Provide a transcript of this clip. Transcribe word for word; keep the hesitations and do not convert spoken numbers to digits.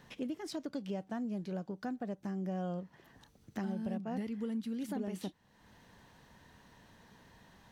Ini kan suatu kegiatan yang dilakukan pada tanggal tanggal uh, berapa? Dari bulan Juli sampai bulan...